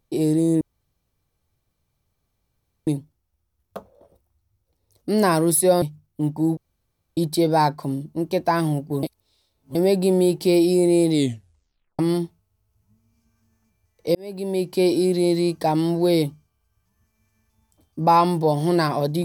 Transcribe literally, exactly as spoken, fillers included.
eri nri. M na-arụsi ọrụ nke ukwuu ichebe akụ m, nkịta ahụ kwuru. Enweghị m ike iri nri ka m enweghị m ike iri nri ka m wee gbaa mbọ hụ na ọ dịghị